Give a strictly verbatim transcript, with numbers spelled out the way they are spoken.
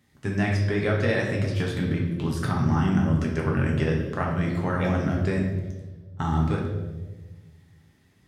The next big update, I think, is just going to be BlizzCon Line. I don't think that we're going to get probably a quarter yeah. one update. Uh, but